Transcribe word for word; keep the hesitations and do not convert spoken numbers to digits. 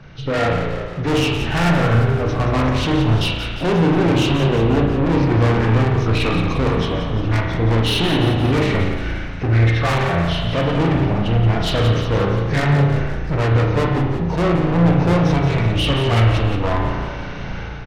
that this pattern of harmonic sequence, all we do is sort of a look with we've already done for certain chords, like for example, let's C with the listen diminished triads, double rooting ones in that seventh chord, and uh, the chord, chord, when the chord function is sometimes in the wrong.